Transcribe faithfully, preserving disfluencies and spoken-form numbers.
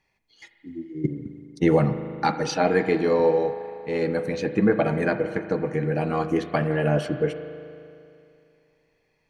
Y, y bueno, a pesar de que yo eh, me fui en septiembre, para mí era perfecto porque el verano aquí español era súper